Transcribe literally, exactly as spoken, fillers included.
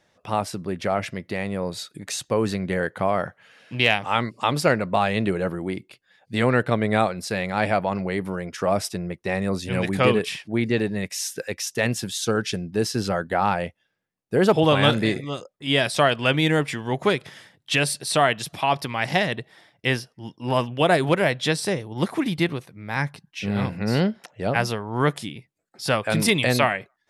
possibly Josh McDaniels exposing Derek Carr. Yeah. I'm I'm starting to buy into it every week. The owner coming out and saying, I have unwavering trust in McDaniels. You and know, we coach. did it. We did an ex- extensive search and this is our guy. There's a Hold plan on. Let, let, yeah. Sorry. Let me interrupt you real quick. Just sorry. Just popped in my head is what I, what did I just say? Look what he did with Mac Jones mm-hmm. yep. as a rookie. So continue. And, and, sorry.